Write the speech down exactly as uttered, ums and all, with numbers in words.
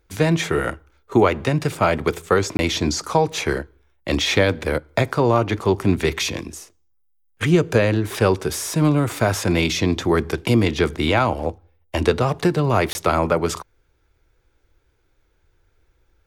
venturer who identified with First Nations culture and shared their ecological convictions. Riopelle felt a similar fascination toward the image of the owl and adopted a lifestyle that was